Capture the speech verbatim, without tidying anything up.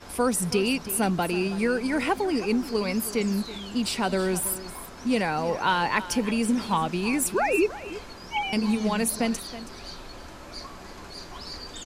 first date somebody, you're you're heavily influenced in each other's, you know, uh, activities and hobbies, right? And you want to spend